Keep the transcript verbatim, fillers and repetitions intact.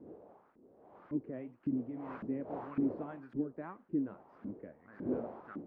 Okay, can you give me an example of one of these signs that's worked out? Cannot. Okay.